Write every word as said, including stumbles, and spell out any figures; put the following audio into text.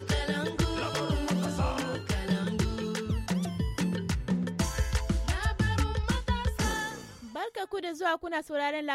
Barka ku da zuwa kuna sauraron